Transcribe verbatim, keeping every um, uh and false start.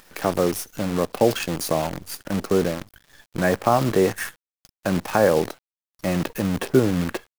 covers and Repulsion songs, including Napalm Death, Impaled, and Entombed.